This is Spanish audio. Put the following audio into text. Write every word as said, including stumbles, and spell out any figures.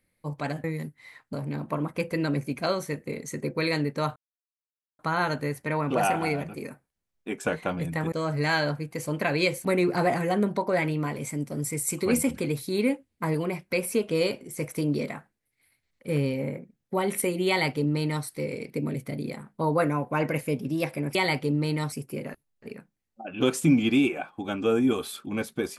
vos paraste bien. Vos no, por más que estén domesticados, se te, se te cuelgan de todas partes, pero bueno, puede ser muy Claro, divertido. Están en exactamente. todos lados, ¿viste? Son traviesos. Bueno, y a ver, hablando un poco de animales, entonces, si tuvieses que Cuéntame. elegir alguna especie que se extinguiera, eh, ¿cuál sería la que menos te, te molestaría? O bueno, ¿cuál preferirías que no sea la que menos existiera? Digo. Yo extinguiría, jugando a Dios, una especie.